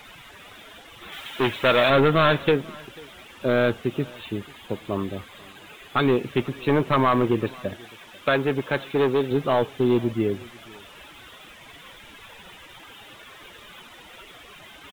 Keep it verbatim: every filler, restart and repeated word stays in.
İşler zaten herkes e, sekiz kişi toplamda. Hani sekiz kişinin tamamı gelirse. Bence birkaç kere veririz, altı yedi diyelim.